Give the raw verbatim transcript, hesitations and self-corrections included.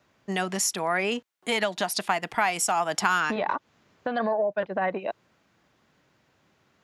know the story, it'll justify the price all the time. Yeah. Then they're more open to the idea.